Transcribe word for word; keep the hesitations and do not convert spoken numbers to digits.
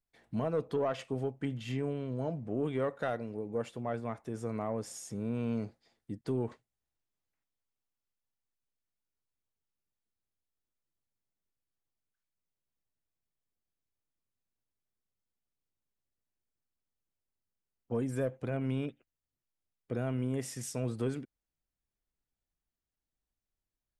Mano, eu tô, acho que eu vou pedir um hambúrguer, ó, cara. Eu gosto mais de um artesanal assim. E tu? Pois é, pra mim, pra mim esses são os dois.